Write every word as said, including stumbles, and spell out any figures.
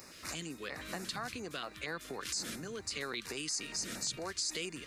anywhere. I'm talking about airports, military bases, sports stadiums.